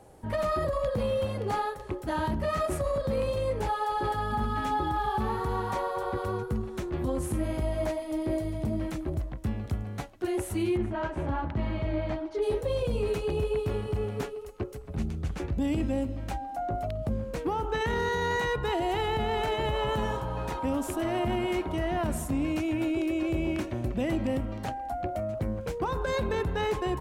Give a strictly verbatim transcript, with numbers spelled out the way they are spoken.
Carolina da gasolina, você precisa saber de mim, baby. Oh baby, eu sei que é assim, baby.